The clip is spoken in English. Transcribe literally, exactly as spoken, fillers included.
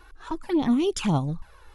How can I tell?